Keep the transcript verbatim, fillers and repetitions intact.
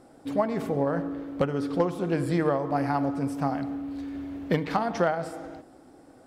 twenty-four, but it was closer to zero by Hamilton's time. In contrast,